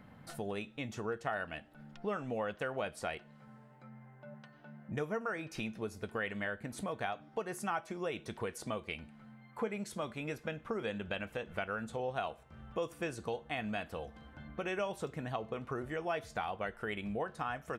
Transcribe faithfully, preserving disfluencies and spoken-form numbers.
fully into retirement. Learn more at their website. November eighteenth was the Great American Smokeout, but it's not too late to quit smoking. Quitting smoking has been proven to benefit veterans' whole health, both physical and mental. But it also can help improve your lifestyle by creating more time for